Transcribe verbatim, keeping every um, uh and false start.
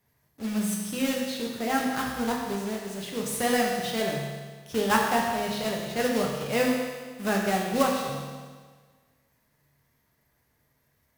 הוא מזכיר שהוא קיים אך ורק בזה, בזה שהוא עושה להם את השלג. כי רק ככה יש שלג. השלג הוא הכאב והגעגוע שלו.